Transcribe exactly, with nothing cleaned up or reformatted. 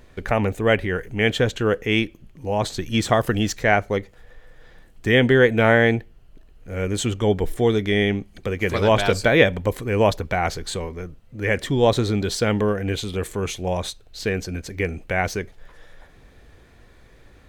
the common thread here. Manchester at eight, lost to East Hartford and East Catholic. Danbury at nine. Uh, this was goal before the game, but again, before they lost Bassick. to yeah, but before, they lost to Bassick. So the, they had two losses in December, and this is their first loss since, and it's again Bassick.